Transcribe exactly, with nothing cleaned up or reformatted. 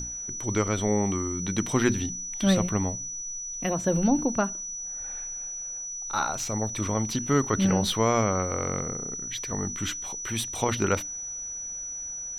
Pour des raisons de, de, de projet de vie, tout oui. simplement. Alors, ça vous manque ou pas ? Ah, ça manque toujours un petit peu, quoi qu'il mmh. en soit. Euh, j'étais quand même plus, plus proche de la